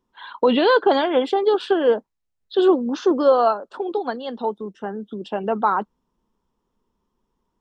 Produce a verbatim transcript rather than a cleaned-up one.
我觉得可能人生就是就是无数个冲动的念头组成组成的吧。